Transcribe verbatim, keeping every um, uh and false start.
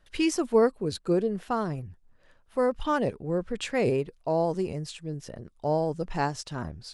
The piece of work was good and fine, for upon it were portrayed all the instruments and all the pastimes.